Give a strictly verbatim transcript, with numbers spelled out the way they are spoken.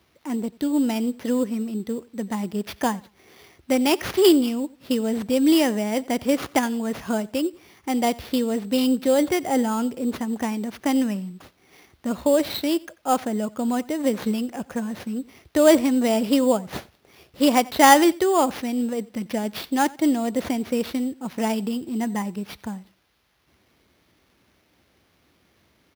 and the two men threw him into the baggage car. The next he knew, he was dimly aware that his tongue was hurting and that he was being jolted along in some kind of conveyance. The hoarse shriek of a locomotive whistling a crossing told him where he was. He had travelled too often with the judge not to know the sensation of riding in a baggage car.